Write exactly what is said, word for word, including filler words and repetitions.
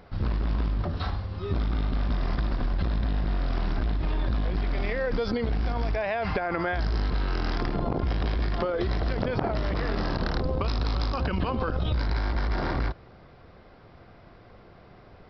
As you can hear, it doesn't even sound like I have Dynomax. But you can check this out right here. Busted my fucking bumper.